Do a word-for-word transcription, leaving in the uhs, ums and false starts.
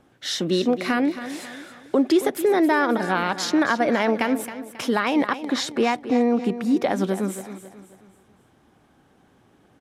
schweben kann. Und die sitzen dann da und ratschen, aber in einem ganz klein abgesperrten Gebiet. Also das ist